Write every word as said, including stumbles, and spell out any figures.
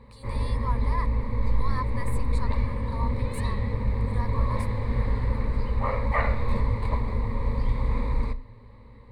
किनै गर्दा म आफ्ना शिक्षकहरूको अपेक्षा पूरा गर्न